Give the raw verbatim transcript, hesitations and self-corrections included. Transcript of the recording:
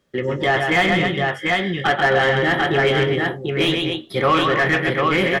Desde hace años, Atalanta y Medellín quiero volver a repetir